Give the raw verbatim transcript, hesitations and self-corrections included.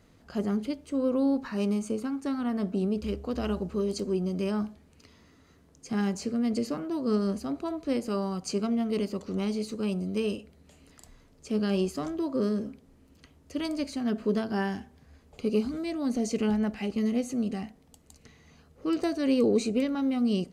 가장 최초로 바이낸스에 상장을 하는 밈이 될 거다라고 보여지고 있는데요. 자, 지금 현재 썬도그, 썬펌프에서 지갑 연결해서 구매하실 수가 있는데, 제가 이 썬도그 트랜잭션을 보다가 되게 흥미로운 사실을 하나 발견을 했습니다. 홀더들이 오십일만 명이